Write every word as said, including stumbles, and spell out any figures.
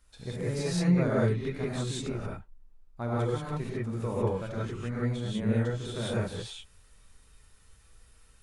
If this any road becomes steeper, I was comforted with the thought that I should bring us nearer to the surface.